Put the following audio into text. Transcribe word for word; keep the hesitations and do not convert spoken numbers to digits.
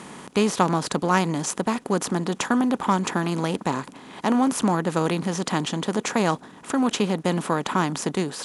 Dazed almost to blindness, the backwoodsman determined upon turning late back and once more devoting his attention to the trail from which he had been for a time seduced.